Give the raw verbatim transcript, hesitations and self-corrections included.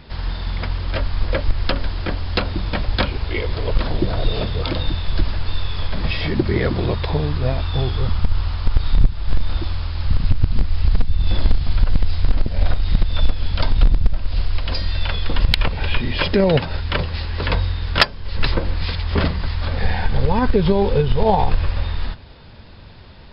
Should be able to pull that over. Should be able to pull that over. She's still. The lock is, is off.